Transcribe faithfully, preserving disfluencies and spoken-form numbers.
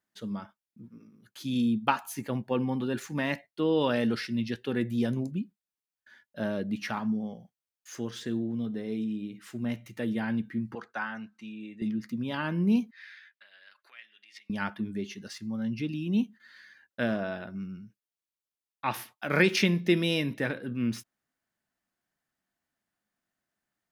Insomma, mhmm, chi bazzica un po' il mondo del fumetto è lo sceneggiatore di Anubi, ehm, diciamo forse uno dei fumetti italiani più importanti degli ultimi anni, ehm, quello disegnato invece da Simone Angelini. Ehm, ha f recentemente, mhmm, s